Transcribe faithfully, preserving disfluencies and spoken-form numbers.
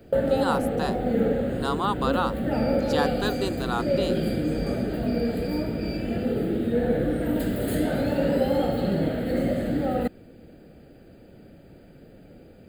आस्तै नवां ब'रा चैत्र दे नराते